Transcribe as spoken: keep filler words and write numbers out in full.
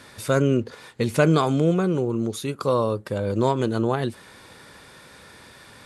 فن الفن عموما والموسيقى كنوع من انواع